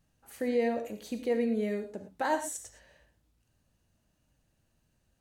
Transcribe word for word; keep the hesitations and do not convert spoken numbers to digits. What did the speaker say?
for you and keep giving you the best